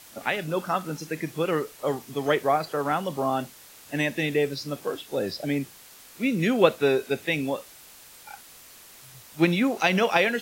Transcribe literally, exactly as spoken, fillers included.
I have no confidence that they could put a, a, the right roster around LeBron and Anthony Davis in the first place. I mean, we knew what the, the thing was. When you, I know, I understand.